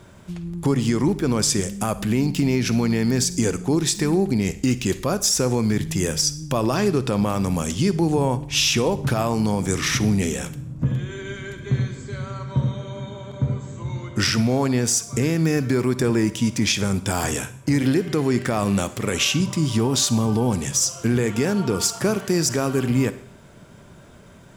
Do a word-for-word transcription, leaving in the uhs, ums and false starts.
kur ji rūpinosi aplinkiniais žmonėmis ir kurstė ugnį iki pat savo mirties. Palaidota, manoma, ji buvo šio kalno viršūnėje. Žmonės ėmė Birutę laikyti šventąją ir lipdavo į kalną prašyti jos malonės. Legendos kartais gal ir lieka.